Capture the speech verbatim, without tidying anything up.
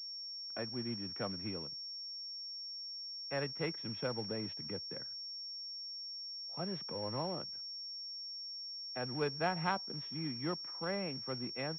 and we need you to come and heal him. And it takes him several days to get there. What is going on? And when that happens to you, you're praying for the answer